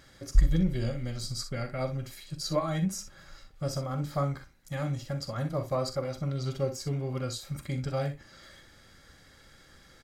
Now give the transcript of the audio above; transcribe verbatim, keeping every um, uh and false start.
Jetzt gewinnen wir im Madison Square Garden mit vier zu eins, was am Anfang ja nicht ganz so einfach war. Es gab erstmal eine Situation, wo wir das fünf gegen drei